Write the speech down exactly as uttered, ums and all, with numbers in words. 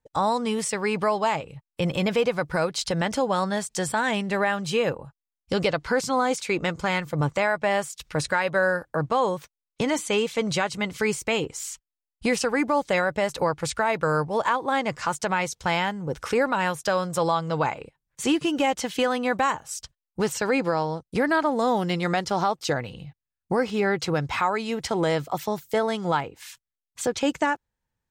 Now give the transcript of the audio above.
All new Cerebral Way, an innovative approach to mental wellness designed around you. You'll get a personalized treatment plan from a therapist, prescriber, or both in a safe and judgment-free space. Your Cerebral therapist or prescriber will outline a customized plan with clear milestones along the way, so you can get to feeling your best. With Cerebral, you're not alone in your mental health journey. We're here to empower you to live a fulfilling life. So take that